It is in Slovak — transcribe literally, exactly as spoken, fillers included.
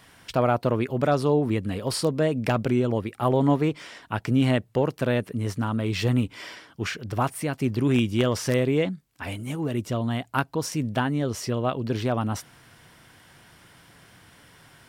štauratorovi obrazov v jednej osobe, Gabrielovi Alonovi a knihe Portrét neznámej ženy. Už dvadsiaty druhý diel série a je neuveriteľné, ako si Daniel Silva udržiava na